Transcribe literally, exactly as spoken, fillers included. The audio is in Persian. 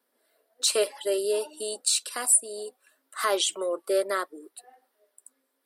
چهرهی هیچکسی پژمرده نبود.